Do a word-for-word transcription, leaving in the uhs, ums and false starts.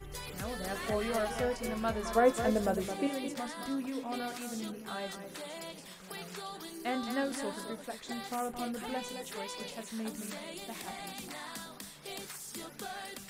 Now, therefore, you are asserting the mother's rights and the mother's feelings must do you honor even in the eyes of the children. And no sort of reflection far upon the blessed choice which has made me the happiest.